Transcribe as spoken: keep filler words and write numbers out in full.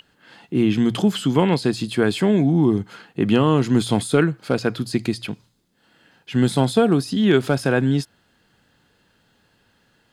Et je me trouve souvent dans cette situation où euh, eh bien, je me sens seul face à toutes ces questions. Je me sens seul aussi euh, face à l'administration.